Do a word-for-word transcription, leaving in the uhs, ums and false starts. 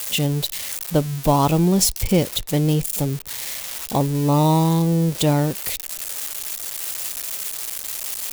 imagined the bottomless pit beneath them, a long, dark